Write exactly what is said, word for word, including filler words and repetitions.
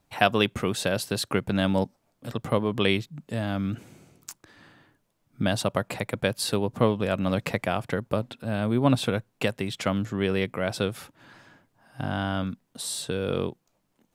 heavily process this group, and then we'll it'll probably um, mess up our kick a bit, so we'll probably add another kick after, but uh, we want to sort of get these drums really aggressive. Um, so